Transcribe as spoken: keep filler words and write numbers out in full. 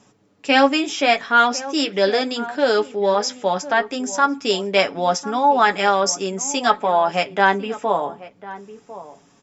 Kelvin shared how steep the learning curve was for starting something that was no one else in Singapore had done before